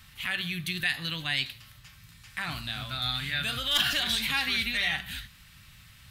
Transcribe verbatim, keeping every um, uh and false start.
how do you do that little, like, I don't know. Uh, yeah, the, the little, like, how do you do that?